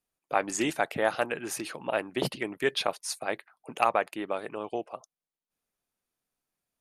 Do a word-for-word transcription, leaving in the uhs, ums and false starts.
Beim Seeverkehr handelt es sich um einen wichtigen Wirtschaftszweig und Arbeitgeber in Europa.